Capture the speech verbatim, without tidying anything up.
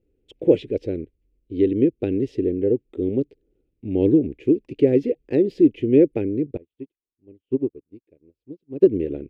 خۄش گژھان ییٚلہِ مےٚ پننہِ سلینڈرُک قۭمتھ معلوٗم چھُ تِکیازِ امہِ سۭتۍ چھُ مےٚ پننہِ بچتٕچ منصوٗبہٕ بندی کرنس منٛز مدد میلان